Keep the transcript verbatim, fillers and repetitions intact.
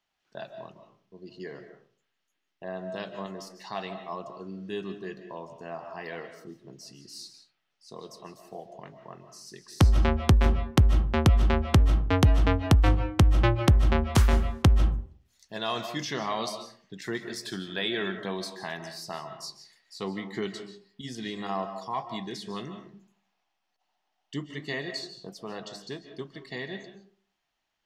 that one over here. And that one is cutting out a little bit of the higher frequencies. So it's on four point one six. And now in Future House, the trick is to layer those kinds of sounds. So we could easily now copy this one, duplicate it, that's what I just did, duplicate it,